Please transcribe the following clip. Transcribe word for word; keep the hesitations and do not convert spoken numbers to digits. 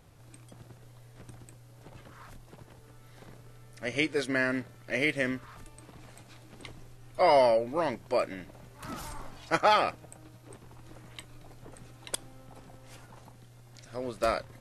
I hate this man. I hate him. Oh, wrong button. Haha! What the hell was that?